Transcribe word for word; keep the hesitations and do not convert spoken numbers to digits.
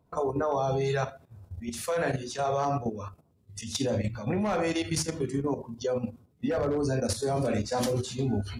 kawonna wabeera ekifaananyi ekyabambowa tekirabika mulimu abeera ebisembe tulina okugjamu eri abalowooza nga soyambala ekyambalo kirimu